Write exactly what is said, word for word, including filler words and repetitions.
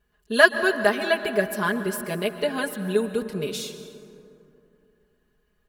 لَگ بَگ دَہہِ لَٹہِ گژھان ڈسکَنیکٹ حظ بلیوٹُتھ نِش۔